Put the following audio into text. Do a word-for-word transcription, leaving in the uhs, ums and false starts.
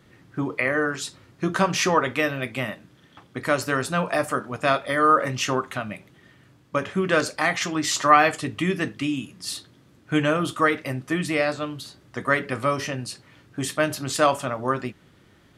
who errs, who comes short again and again, because there is no effort without error and shortcoming, but who does actually strive to do the deeds, who knows great enthusiasms, the great devotions, who spends himself in a worthy